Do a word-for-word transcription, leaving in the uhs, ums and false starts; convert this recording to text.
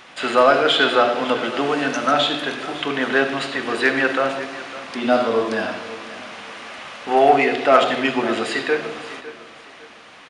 се залагаше за унапредување на нашите културни вредности во земјата и надвор од неа. Во овие тажни мигови за сите,